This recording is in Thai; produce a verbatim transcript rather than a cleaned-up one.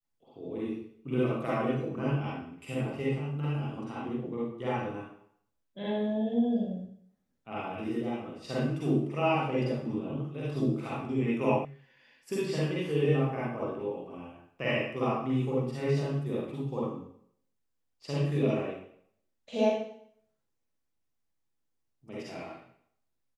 โอ้โหเรือลำกาวเนี่ยผมนั่งอ่านแค่แค่นั่งอ่านคำถามนี่ผมก็ยากแล้วนะอืมอ่าอันนี้จะยากหน่อยฉันถูกพรากไปจากเหมืองและถูกขังอยู่ในกล่องซึ่งฉันไม่เคยได้รับการปล่อยตัวออกมาแต่กลับมีคนใช้ฉันเกือบทุกคนฉันคืออะไรเพชรไม่ใช่